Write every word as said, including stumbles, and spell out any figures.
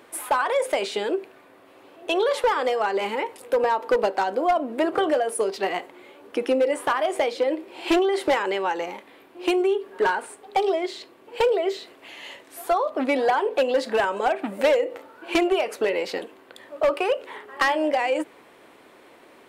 सारे session English में आने वाले हैं। तो मैं आपको बता दूं, आप बिल्कुल गलत सोच रहे हैं, क्योंकि मेरे सारे सेशन इंग्लिश में आने वाले हैं। Hindi plus English, English. So we learn English grammar with Hindi explanation, okay. And guys,